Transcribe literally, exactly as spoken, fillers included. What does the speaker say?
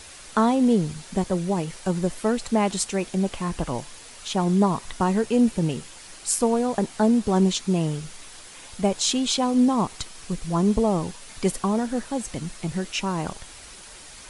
I mean that the wife of the first magistrate in the capital shall not by her infamy soil an unblemished name, that she shall not with one blow dishonor her husband and her child.